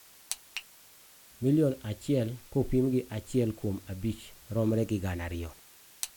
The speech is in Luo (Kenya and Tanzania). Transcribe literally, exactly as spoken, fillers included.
Milion achiel kopim gi achiel kuom abich romre gi gana ariyo.